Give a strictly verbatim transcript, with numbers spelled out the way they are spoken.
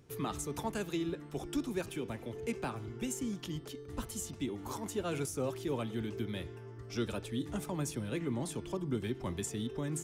mars au trente avril, pour toute ouverture d'un compte épargne B C I Click, participez au grand tirage au sort qui aura lieu le deux mai. Jeu gratuit, informations et règlements sur w w w point b c i point n c.